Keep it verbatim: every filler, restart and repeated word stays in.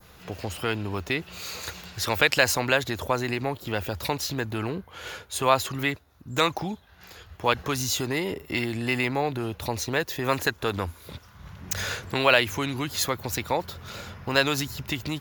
pour construire une nouveauté. Parce qu'en fait, l'assemblage des trois éléments qui va faire trente-six mètres de long sera soulevé d'un coup pour être positionné et l'élément de trente-six mètres fait vingt-sept tonnes. Donc voilà, il faut une grue qui soit conséquente. On a nos équipes techniques